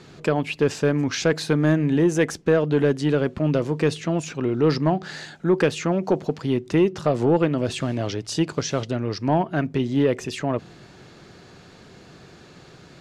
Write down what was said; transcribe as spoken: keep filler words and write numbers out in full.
quarante-huit F M où chaque semaine, les experts de l'A D I L répondent à vos questions sur le logement, location, copropriété, travaux, rénovation énergétique, recherche d'un logement, impayé, accession à la...